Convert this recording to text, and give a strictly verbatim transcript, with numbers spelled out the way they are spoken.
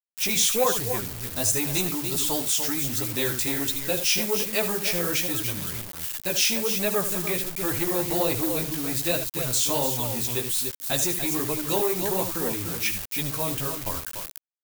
She swore to him, as they mingled the salt streams of their tears, that she would ever cherish his memory, that she would never forget her hero boy who went to his death with a song on his lips, as if he were but going to a hurling match in Contour Park.